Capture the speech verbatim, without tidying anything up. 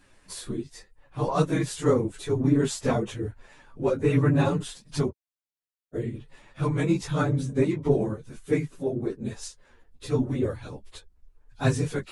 Sweet, how others strove till we are stouter, what they renounced till we are afraid, how many times they bore the faithful witness till we are helped, as if a